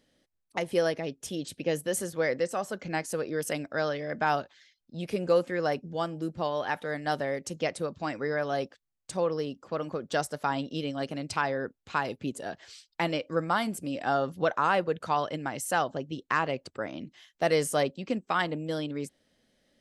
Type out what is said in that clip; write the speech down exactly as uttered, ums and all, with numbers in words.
I feel like I teach, because this is where this also connects to what you were saying earlier about you can go through like one loophole after another to get to a point where you're like totally quote unquote justifying eating like an entire pie of pizza. And it reminds me of what I would call in myself, like the addict brain. That is like, you can find a million reasons